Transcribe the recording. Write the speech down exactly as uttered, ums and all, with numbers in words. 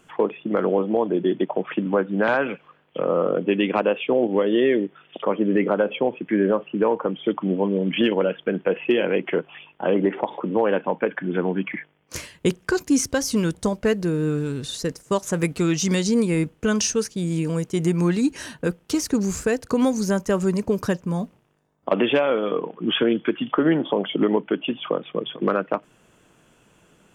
fois aussi malheureusement des, des, des conflits de voisinage, euh, des dégradations. Vous voyez, où, quand je dis des dégradations, c'est plus des incidents comme ceux que nous venons de vivre la semaine passée avec, euh, avec les forts coups de vent et la tempête que nous avons vécue. Et quand il se passe une tempête de cette force, avec, euh, j'imagine, il y a eu plein de choses qui ont été démolies, euh, qu'est-ce que vous faites ? Comment vous intervenez concrètement ? Alors déjà, euh, nous sommes une petite commune, sans que le mot petite soit, soit, soit mal interprété.